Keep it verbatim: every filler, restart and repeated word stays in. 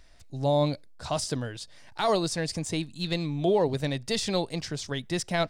long customers. Our listeners can save even more with an additional interest rate discount